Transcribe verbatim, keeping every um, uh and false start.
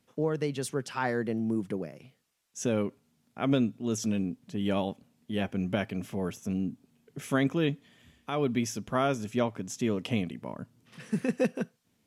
or they just retired and moved away. So I've been listening to y'all yapping back and forth, and frankly, I would be surprised if y'all could steal a candy bar.